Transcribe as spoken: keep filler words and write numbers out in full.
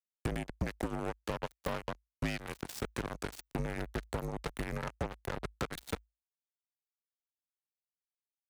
ja niitä ne kuuluu ottaa vasta aivan viimeisessä tilanteessa, kun ei oikeastaan muutakin enää ole käytettävissä.